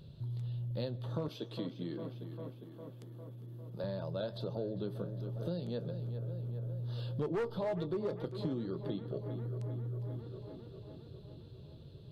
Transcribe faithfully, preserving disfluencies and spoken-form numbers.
and persecute you. Now, that's a whole different thing, isn't it? But we're called to be a peculiar people.